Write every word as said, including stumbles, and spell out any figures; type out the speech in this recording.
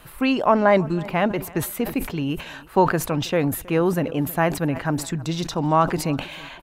free online bootcamp. It's specifically focused on sharing skills and insights when it comes to digital marketing.